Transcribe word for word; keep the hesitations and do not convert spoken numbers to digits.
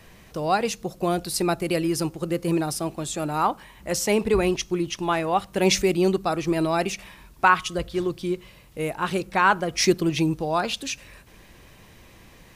Porquanto se materializam por determinação constitucional, é sempre o ente político maior transferindo para os menores parte daquilo que é, arrecada a título de impostos.